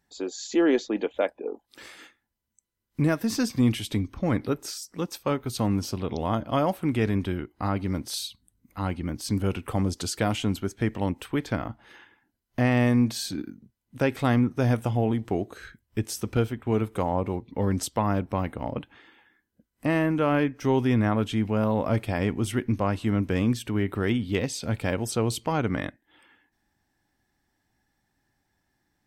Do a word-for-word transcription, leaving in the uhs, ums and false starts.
is seriously defective. Now, this is an interesting point. Let's let's focus on this a little. I, I often get into arguments, arguments, inverted commas, discussions with people on Twitter, and they claim that they have the Holy Book. It's the perfect word of God or, or inspired by God. And I draw the analogy, well, okay, it was written by human beings. Do we agree? Yes. Okay, well, so was Spider-Man.